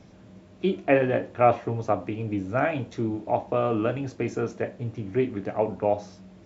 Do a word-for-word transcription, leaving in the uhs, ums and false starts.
It added that classrooms are being designed to offer learning spaces that integrate with the outdoors